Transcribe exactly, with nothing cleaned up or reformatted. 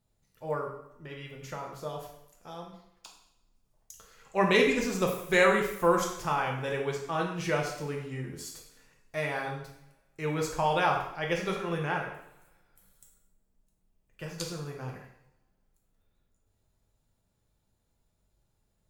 or maybe even Sean himself. Um, or maybe this is the very first time that it was unjustly used, and it was called out. I guess it doesn't really matter. I guess it doesn't really matter.